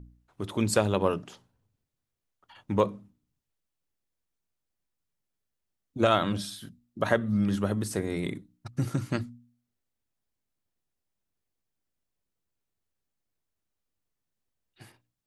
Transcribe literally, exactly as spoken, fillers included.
وتكون سهلة برضو. ب... لا، مش بحب مش بحب السجاير.